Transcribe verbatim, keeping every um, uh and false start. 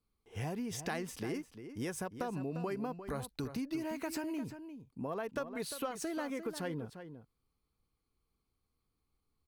Harry स्टाइल्सले यस हप्ता मुम्बईमा प्रस्तुति दिइरहेका छन् नि। मलाई त विश्वासै लागेको छैन।